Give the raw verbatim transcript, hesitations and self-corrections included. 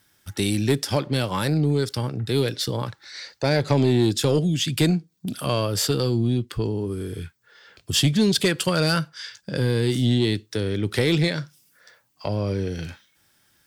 Og det er lidt holdt med at regne nu efterhånden. Det er jo altid rart. Der er jeg kommet til Aarhus igen og sidder ude på øh, musikvidenskab, tror jeg det er, øh, i et øh, lokal her. Og øh,